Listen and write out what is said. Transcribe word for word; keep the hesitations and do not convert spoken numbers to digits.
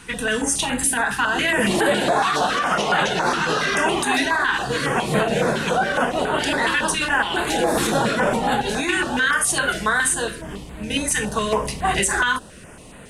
Bill's trying to start a fire. Don't do that. Don't do that. Your massive, massive, amazing talk is half